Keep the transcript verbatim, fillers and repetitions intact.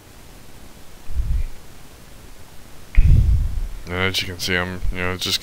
And as you can see, I'm, you know, just